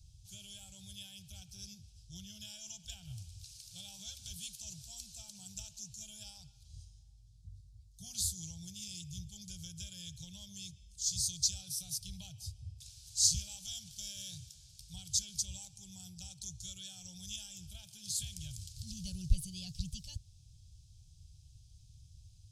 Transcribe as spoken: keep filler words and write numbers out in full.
căruia România a intrat în Uniunea Europeană. Îl avem pe Victor Ponta, mandatul căruia cursul României din punct de vedere economic și social s-a schimbat. Și îl avem pe Marcel Ciolacu, în mandatul căruia România a intrat în Schengen. Liderul P S D i-a criticat